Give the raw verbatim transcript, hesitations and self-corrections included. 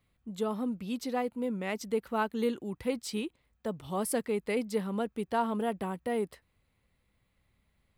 जँ हम बीच रातिमे मैच देखबाक लेल उठैत छी तँ भऽ सकैत अछि जे हमर पिता हमरा डाँटथि।